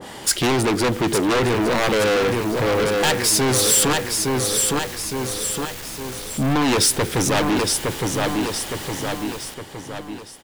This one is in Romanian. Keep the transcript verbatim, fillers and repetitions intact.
skills, de exemplu, uite, Warrior are uh, access, access, access, nu este fezabil, este fezabil, este fezabil, este fezabil.